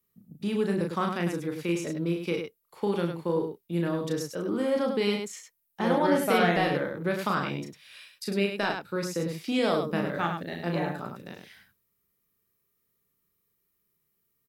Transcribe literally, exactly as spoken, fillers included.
be within the confines of your face and make it, quote unquote, you know, just a little bit, I don't want to say better, refined, to make that person feel better more confident, and yeah. more confident.